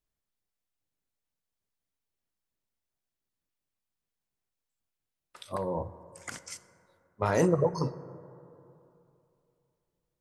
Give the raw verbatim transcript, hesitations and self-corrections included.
اه، مع ان رقم